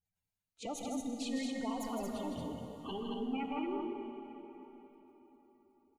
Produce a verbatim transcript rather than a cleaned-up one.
Just making sure you guys are okay. Hanging in there, buddy?